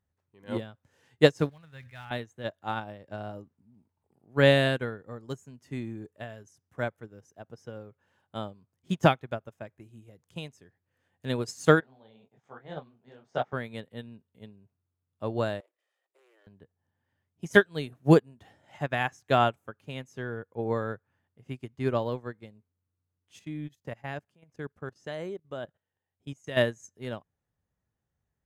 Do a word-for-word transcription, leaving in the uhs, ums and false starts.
You know? Yeah. Yeah, so one of the guys that I uh, read or, or listened to as prep for this episode, um, he talked about the fact that he had cancer. And it was certainly, for him, you know, suffering in, in, in a way. And he certainly wouldn't have asked God for cancer, or if he could do it all over again, choose to have cancer per se. But he says, you know,